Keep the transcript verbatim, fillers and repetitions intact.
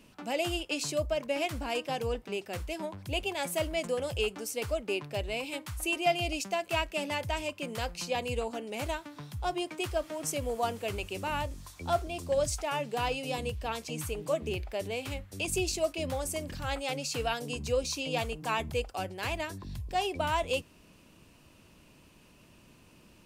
भले ही इस शो पर बहन भाई का रोल प्ले करते हों, लेकिन असल में दोनों एक दूसरे को डेट कर रहे हैं। सीरियल ये रिश्ता क्या कहलाता है कि नक्श यानी रोहन मेहरा अब युक्ति कपूर से मूव ऑन करने के बाद अपने को स्टार गायू यानी कांची सिंह को डेट कर रहे हैं। इसी शो के मोहसिन खान यानी शिवांगी जोशी यानी कार्तिक और नायरा कई बार एक